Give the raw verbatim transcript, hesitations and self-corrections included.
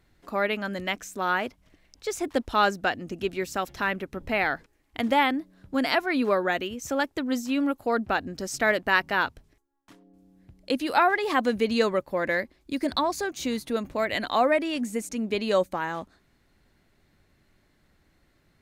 Recording on the next slide, just hit the pause button to give yourself time to prepare. And then, whenever you are ready, select the Resume Record button to start it back up. If you already have a video recorder, you can also choose to import an already existing video file